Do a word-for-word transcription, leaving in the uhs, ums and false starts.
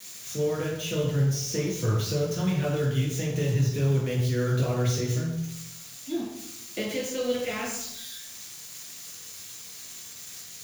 Florida children safer. So tell me, Heather, do you think that his bill would make your daughter safer? No. If his bill would have passed,